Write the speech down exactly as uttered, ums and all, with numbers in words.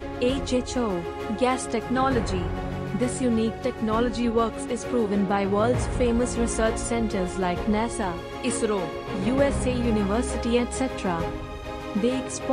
H H O, gas technology. This unique technology works is proven by world's famous research centers like NASA, ISRO, U S A University et cetera. They export